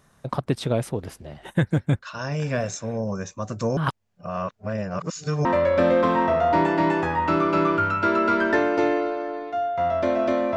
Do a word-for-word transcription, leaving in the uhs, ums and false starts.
買って違いそうですね。海外そうです。またどう、あー、怖いな。すごい